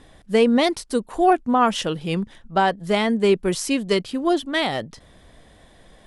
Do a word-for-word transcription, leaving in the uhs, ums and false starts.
They meant to court-martial him, but then they perceived that he was mad.